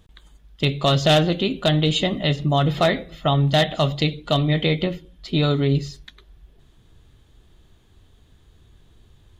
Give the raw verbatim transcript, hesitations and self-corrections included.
The causality condition is modified from that of the commutative theories.